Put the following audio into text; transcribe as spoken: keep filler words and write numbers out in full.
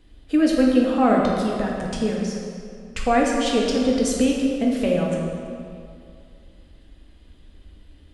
He was working hard to keep back the tears. Twice she attempted to speak and failed.